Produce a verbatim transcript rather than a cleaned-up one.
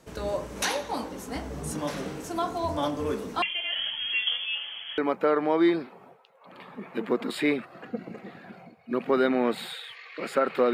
と iPhone ですね。スマホ。スマホ。Android。El matador móvil de Potosí. No podemos pasar todavía.